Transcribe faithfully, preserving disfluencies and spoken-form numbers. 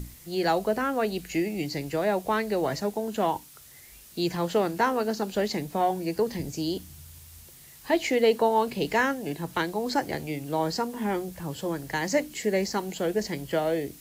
二樓嘅單位業主完成咗有關嘅維修工作，而投訴人單位嘅滲水情況亦都停止。喺處理個案期間，聯合辦公室人員耐心向投訴人解釋處理滲水嘅程序。